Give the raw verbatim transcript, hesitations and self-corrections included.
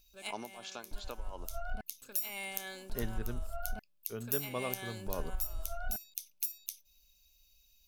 Ama başlangıçta bağlı. Ellerim önde mi bağlı, arkadan mı bağlı?